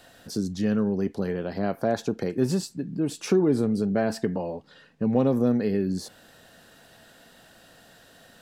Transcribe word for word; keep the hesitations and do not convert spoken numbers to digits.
This is generally played at a half faster pace. It's just, there's truisms in basketball, and one of them is